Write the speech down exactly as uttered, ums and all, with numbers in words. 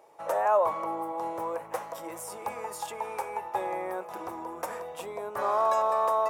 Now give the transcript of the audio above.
É o amor que existe dentro de nós.